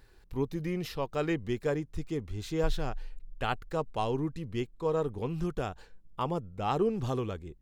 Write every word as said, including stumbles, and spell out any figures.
প্রতিদিন সকালে বেকারি থেকে ভেসে আসা টাটকা পাউরুটি বেক করার গন্ধটা আমার দারুণ ভালো লাগে।